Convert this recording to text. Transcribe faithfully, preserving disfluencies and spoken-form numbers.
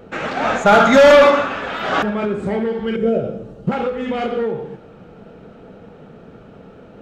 साथियों, हमारे सौ लोग मिलकर हर रविवार को